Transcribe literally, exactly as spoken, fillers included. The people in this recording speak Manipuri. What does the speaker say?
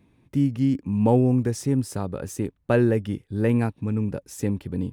ꯇꯤꯒꯤ ꯃꯑꯣꯡꯗ ꯁꯦꯝ ꯁꯥꯕ ꯑꯁꯤ ꯄꯜꯂꯒꯤ ꯂꯩꯉꯥꯛ ꯃꯅꯨꯡꯗ ꯁꯦꯝꯈꯤꯕꯅꯤ꯫